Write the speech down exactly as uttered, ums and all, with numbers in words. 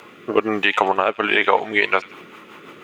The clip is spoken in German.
Würden die Kommunalpolitiker umgehen lassen.